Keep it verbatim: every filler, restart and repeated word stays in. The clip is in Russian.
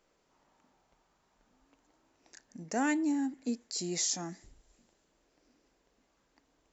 даня и тиша